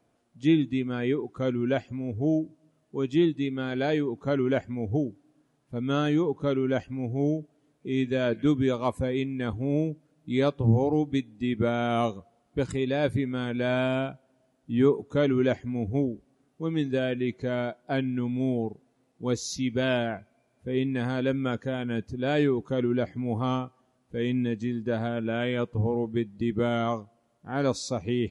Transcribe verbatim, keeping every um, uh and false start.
جلد ما يؤكل لحمه وجلد ما لا يؤكل لحمه. فما يؤكل لحمه إذا دبغ فإنه يطهر بالدباغ، بخلاف ما لا يؤكل لحمه، ومن ذلك النمور والسباع، فإنها لما كانت لا يؤكل لحمها فإن جلدها لا يطهر بالدباغ على الصحيح.